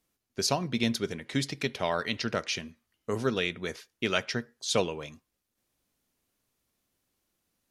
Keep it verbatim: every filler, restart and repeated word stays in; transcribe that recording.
The song begins with an acoustic guitar introduction overlaid with electric soloing.